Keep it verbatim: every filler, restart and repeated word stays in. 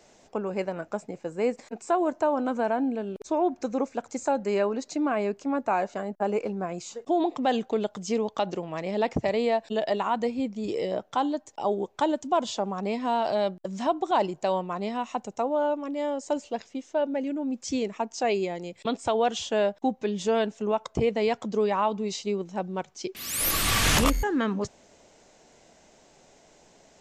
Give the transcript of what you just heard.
نقولوا هذا نقصني في الزايز. نتصور توا نظرا لصعوبة الظروف الاقتصادية والاجتماعية وكما تعرف يعني غلاء المعيشة هو من قبل الكل قدير وقدره معناها الأكثرية العادة هذه قلت أو قلت برشا معناها الذهب غالي توا معناها حتى توا معناها سلسلة خفيفة مليون ومئتين حتى شيء يعني ما نتصورش كوبل جون في الوقت هذا يقدروا يعاودوا يشريوا الذهب مرتين.